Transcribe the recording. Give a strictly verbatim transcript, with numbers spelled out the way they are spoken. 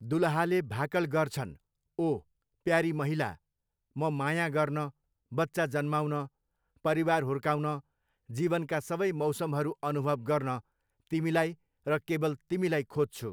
दुलहाले भाकल गर्छन्, ओह! प्यारी महिला, म माया गर्न, बच्चा जन्माउन, परिवार हुर्काउन, जीवनका सबै मौसमहरू अनुभव गर्न तिमीलाई र केवल तिमीलाई खोज्छु।